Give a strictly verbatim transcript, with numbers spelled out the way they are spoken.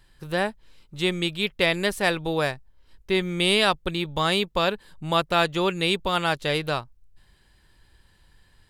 लगदा ऐ जे मिगी टेनिस एल्बो ऐ ते में अपनी बाहीं पर मता जोर नेईं पाना चाहिदा।